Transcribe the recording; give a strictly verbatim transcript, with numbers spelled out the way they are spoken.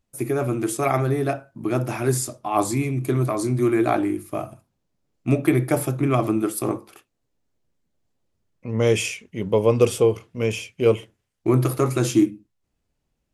بس كده فان دير سار عمل ايه؟ لا بجد حارس عظيم، كلمة عظيم دي قليل عليه، فممكن الكفة تميل مع فان دير سار اكتر. ماشي، يبقى فاندر سار. ماشي يلا. وانت اخترت لاشين.